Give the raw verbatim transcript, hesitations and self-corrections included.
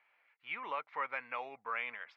You look for the no-brainers.